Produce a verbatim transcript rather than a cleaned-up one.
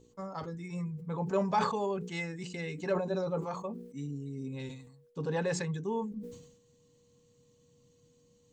aprendí, me compré un bajo que dije, quiero aprender a tocar bajo, y eh, tutoriales en YouTube.